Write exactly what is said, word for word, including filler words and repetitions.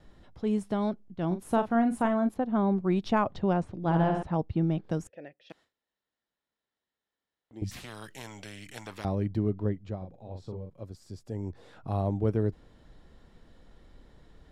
Please don't don't suffer in silence at home. Reach out to us. Let us help you make those connections. Here in the in the valley do a great job also of, of assisting, um, whether it's